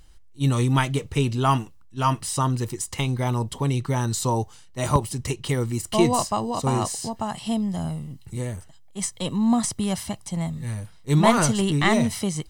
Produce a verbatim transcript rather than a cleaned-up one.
you know, you might get paid lump lump sums if it's ten grand or twenty grand. So they hopes to take care of his kids. But what, but what so about what about him though? Yeah, it's it must be affecting him. Yeah, it mentally must be, and yeah. physically.